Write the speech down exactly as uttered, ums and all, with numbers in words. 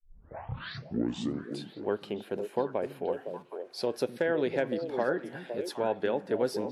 wasn't working for the four by four. So it's a fairly heavy part. It's well built. It wasn't